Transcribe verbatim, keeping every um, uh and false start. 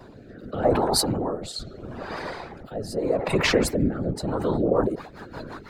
idols and worse. Isaiah pictures the mountain of the Lord